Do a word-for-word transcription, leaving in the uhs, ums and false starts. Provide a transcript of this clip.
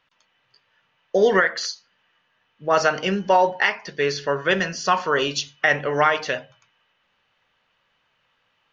Ulrichs was an involved activist for women's suffrage and a writer.